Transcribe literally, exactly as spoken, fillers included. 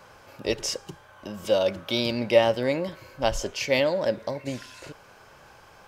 It's The Game Gathering. That's the channel, and I'll be